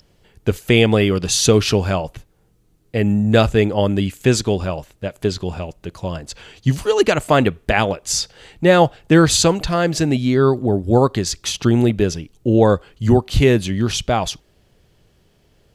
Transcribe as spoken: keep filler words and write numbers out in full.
the family or the social health, and nothing on the physical health. That physical health declines. You've really got to find a balance. Now, there are some times in the year where work is extremely busy, or your kids or your spouse